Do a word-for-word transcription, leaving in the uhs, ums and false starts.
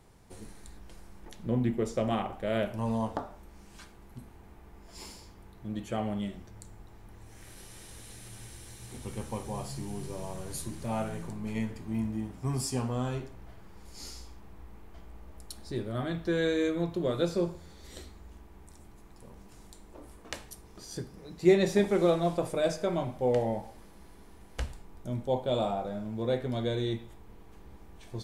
Non di questa marca, eh. No, no. Non diciamo niente. Perché poi qua si usa insultare nei commenti, quindi non sia mai. Sì, veramente molto buono. Adesso se, tiene sempre quella nota fresca, ma un po' è un po' calare. Non vorrei che magari